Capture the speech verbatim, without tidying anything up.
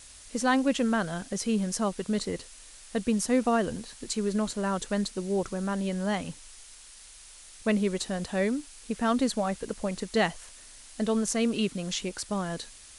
His language and manner, as he himself admitted, had been so violent that he was not allowed to enter the ward where Mannion lay. When he returned home, he found his wife at the point of death, and on the same evening she expired,